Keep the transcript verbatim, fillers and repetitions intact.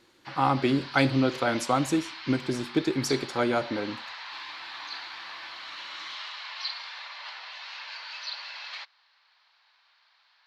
A B hundertdreiundzwanzig möchte sich bitte im Sekretariat melden.